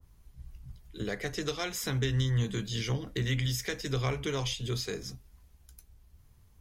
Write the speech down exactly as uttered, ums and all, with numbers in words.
La cathédrale Saint-Bénigne de Dijon est l'église cathédrale de l'archidiocèse.